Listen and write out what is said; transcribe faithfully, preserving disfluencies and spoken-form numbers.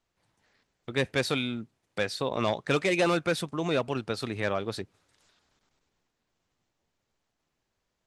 Creo que es peso el peso, no, creo que él ganó el peso pluma y va por el peso ligero, algo así.